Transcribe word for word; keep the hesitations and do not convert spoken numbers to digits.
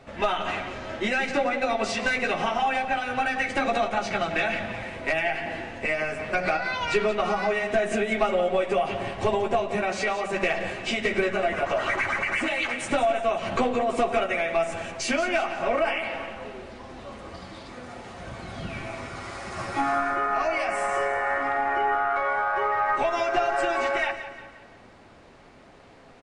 まあいない人もいるのかもしれないけど、母親から生まれてきたことは確かなんで、えーえー、なんか自分の母親に対する今の思いとはこの歌を照らし合わせて聴いてくれたらいいかと、全員に伝わると心の底から願います。チューよ、オーライ。Oh yes。 この歌を通じて